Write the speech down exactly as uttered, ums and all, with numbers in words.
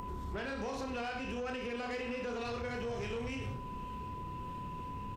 मैंने बहुत समझाया कि जुआ नहीं खेलना, कहीं नहीं दस लाख रुपए का जुआ खेलूंगी।